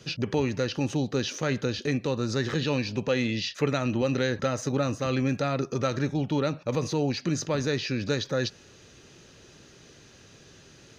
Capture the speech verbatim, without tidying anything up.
depois das consultas feitas em todas as regiões do país. Fernando André, da Segurança Alimentar da Agricultura, avançou os principais eixos destas